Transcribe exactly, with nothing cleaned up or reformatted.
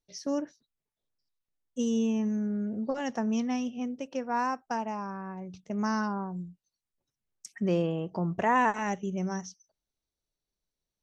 surf. Y mm, bueno, también hay gente que va para el tema de comprar y demás.